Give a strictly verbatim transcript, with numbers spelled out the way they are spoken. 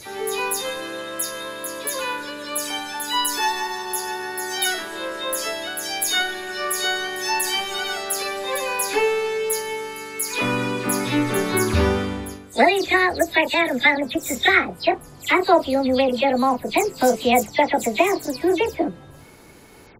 Well, you can't. Looks like Adam finally picked his sides. Yep. I thought the only way to get him off the fence post he had to suck up his ass was to evict him.